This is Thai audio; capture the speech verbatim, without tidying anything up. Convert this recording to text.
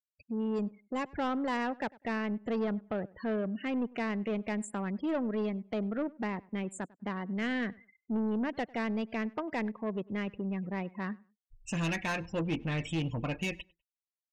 ทีนและพร้อมแล้วกับการเตรียมเปิดเทอมให้มีการเรียนการสอนที่โรงเรียนเต็มรูปแบบในสัปดาห์หน้ามีมาตรการในการป้องกันโควิด สิบเก้า อย่างไรคะสถานการณ์โควิด สิบเก้า ของประเทศ